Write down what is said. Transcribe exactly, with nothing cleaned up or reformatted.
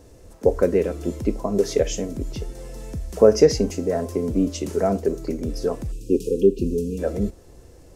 Può accadere a tutti quando si esce in bici. Qualsiasi incidente in bici durante l'utilizzo dei prodotti duemilaventi